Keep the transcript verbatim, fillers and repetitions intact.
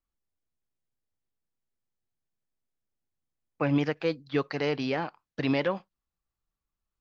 Pues mira que yo creería, primero,